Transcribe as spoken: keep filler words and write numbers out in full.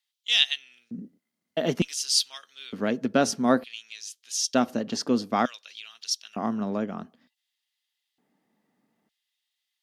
Yeah, and I think, think it's a smart move, right? The best marketing is the stuff that just goes viral that you don't have to spend an arm and a leg on.